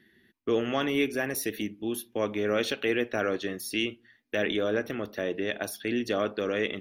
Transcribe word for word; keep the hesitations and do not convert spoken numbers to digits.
به عنوان یک زن سفیدپوست با گرایش غیر تراجنسی در ایالات متحده، از خیلی جهات دارای